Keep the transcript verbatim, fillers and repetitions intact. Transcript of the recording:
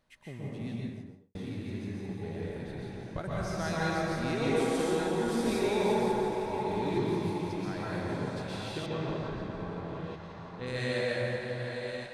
escondidas e cobertas, para que saibas que eu sou o Senhor, Deus de Israel, te chama. É...